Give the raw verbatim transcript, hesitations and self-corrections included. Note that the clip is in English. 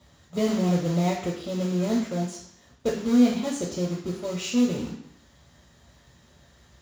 Then one of them actor came in the entrance, but Brian hesitated before shooting.